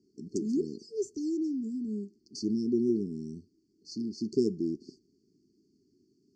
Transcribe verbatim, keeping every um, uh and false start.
You staying in money. She might be moving, man. She she could be.